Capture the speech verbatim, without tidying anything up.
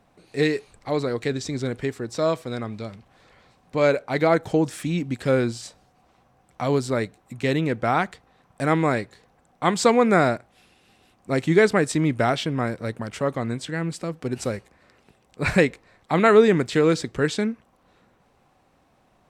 it. I was like, okay, this thing's gonna pay for itself, and then I'm done. But I got cold feet because I was like getting it back, and I'm like, I'm someone that, like, you guys might see me bashing my like my truck on Instagram and stuff, but it's like, like I'm not really a materialistic person.